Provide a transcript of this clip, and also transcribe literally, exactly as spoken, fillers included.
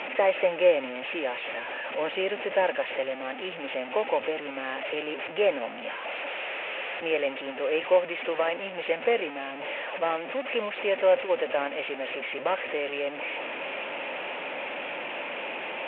Yksittäisten geenien sijasta on siirrytty tarkastelemaan ihmisen koko perimää eli genomia. Mielenkiinto ei kohdistu vain ihmisen perimään, vaan tutkimustietoa tuotetaan esimerkiksi bakteerien